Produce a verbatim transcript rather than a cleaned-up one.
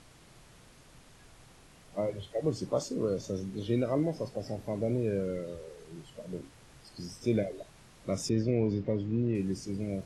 Ouais, le Super Bowl, c'est passé, ouais. Ça, généralement, ça se passe en fin d'année, euh, le Super Bowl. Parce que c'était la, la, la saison aux États-Unis et les saisons